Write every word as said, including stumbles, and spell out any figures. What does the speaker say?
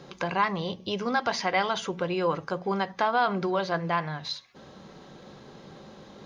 subterrani i d'una passarel·la superior que connectava ambdues andanes.